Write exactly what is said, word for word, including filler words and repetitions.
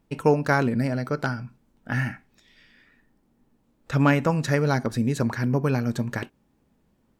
ในโครงการหรือในอะไรก็ตามอ่าทำไมต้องใช้เวลากับสิ่งที่สำคัญเพราะเวลาเราจำกัด